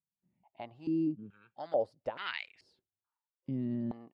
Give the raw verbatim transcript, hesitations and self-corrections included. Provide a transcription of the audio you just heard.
and he mm-hmm. almost dies in